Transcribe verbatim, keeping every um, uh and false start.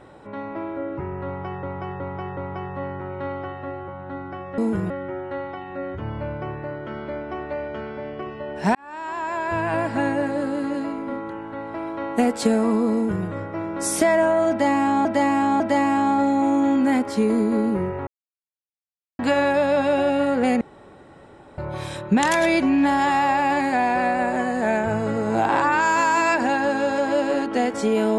I heard that you settled down, down, down, that you girl and married now. I heard that you